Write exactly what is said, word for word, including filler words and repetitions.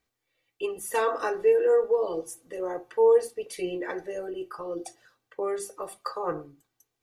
In some alveolar walls there are pores between alveoli called pores of Kohn.